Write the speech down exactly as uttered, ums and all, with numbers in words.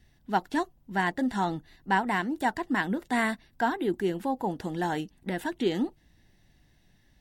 vật chất và tinh thần, bảo đảm cho cách mạng nước ta có điều kiện vô cùng thuận lợi để phát triển.